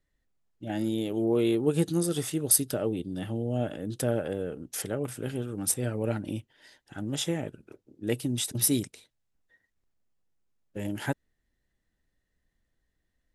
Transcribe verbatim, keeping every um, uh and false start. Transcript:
يعني ووجهة نظري فيه بسيطة قوي، ان هو انت آه، في الاول في الاخر الرومانسية عبارة عن ايه؟ عن مشاعر، لكن مش تمثيل. فاهم؟